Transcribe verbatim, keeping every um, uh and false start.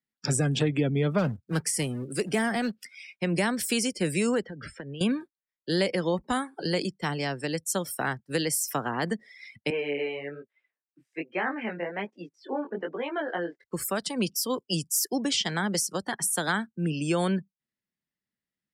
חזן שהגיע מיוון. מקסים. וגם, הם, הם גם פיזית הביאו את הגפנים לאירופה, לאיטליה ולצרפת ולספרד, וגם הם באמת ייצאו, מדברים על, על תקופות שהם ייצאו, ייצאו בשנה בסביבות העשרה מיליון